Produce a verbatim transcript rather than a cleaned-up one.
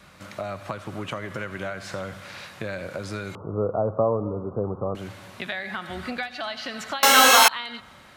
Uh, play football, try and get better every day. So, yeah, as a, as a A F L and as a team, we're trying to. You're very humble. Congratulations, Clayton Oliver and.